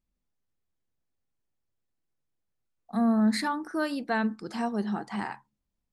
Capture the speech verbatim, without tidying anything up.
嗯，商科一般不太会淘汰。